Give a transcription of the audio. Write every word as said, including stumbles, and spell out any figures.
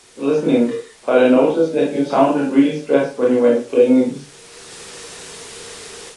listening, but I noticed that you sounded really stressed when you went playing